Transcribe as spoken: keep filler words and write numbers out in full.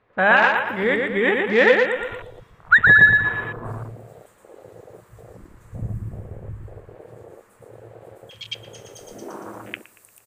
Ah, good, good, good.